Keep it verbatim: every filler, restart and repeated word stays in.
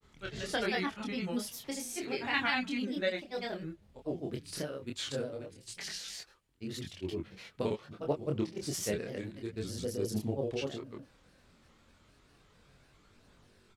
But so you have to be more specific. How do you think they kill them? Oh, it's uh, it's uh, it's. He was thinking, well, what what do this is said? There's there's more important.